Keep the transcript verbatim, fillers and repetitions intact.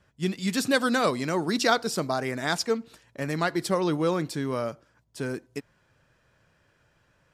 you you just never know. You know, reach out to somebody and ask them, and they might be totally willing to uh, to. It,